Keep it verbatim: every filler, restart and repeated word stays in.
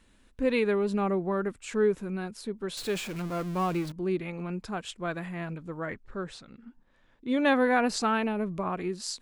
Pity there was not a word of truth in that superstition about bodies bleeding when touched by the hand of the right person. You never got a sign out of bodies,